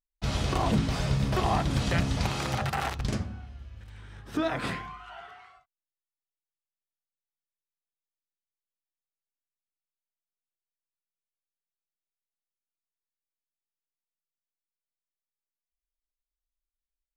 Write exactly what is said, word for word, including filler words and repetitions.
Oh my god! Fuck!